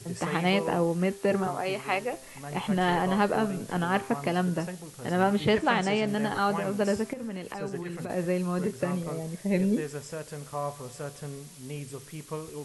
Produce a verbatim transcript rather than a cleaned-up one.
امتحانات سايبه. او ميد ترم او اي حاجه، احنا انا هبقى انا عارفه الكلام ده، انا بقى مش هيطلع عينيا ان انا اقعد افضل اذاكر من الاول بقى زي المواد الثانيه يعني، فاهمني؟